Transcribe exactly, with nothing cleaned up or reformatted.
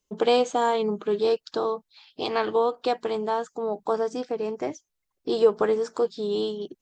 empresa, en un proyecto, en algo que aprendas como cosas diferentes. Y yo por eso escogí